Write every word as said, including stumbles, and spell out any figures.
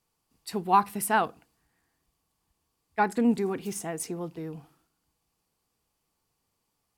to walk this out. God's going to do what he says he will do.